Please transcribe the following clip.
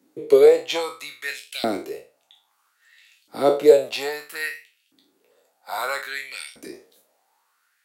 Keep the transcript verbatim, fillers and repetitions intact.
pregio di beltate, a piangete, a lagrimate.